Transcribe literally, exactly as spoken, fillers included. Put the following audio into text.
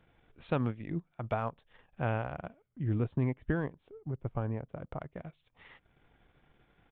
some of you about uh, your listening experience with the Find the Outside podcast.